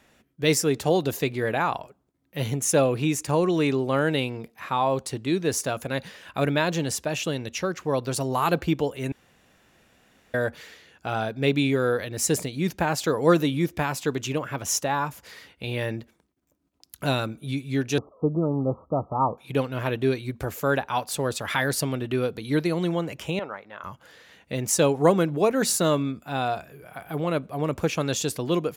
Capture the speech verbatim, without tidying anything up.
basically told to figure it out. And so he's totally learning how to do this stuff. And I, I would imagine, especially in the church world, there's a lot of people in there. Uh, maybe you're an assistant youth pastor or the youth pastor, but you don't have a staff, and um, you, you're just figuring this stuff out. You don't know how to do it. You'd prefer to outsource or hire someone to do it, but you're the only one that can right now. And so, Roman, what are some? Uh, I want to I want to push on this just a little bit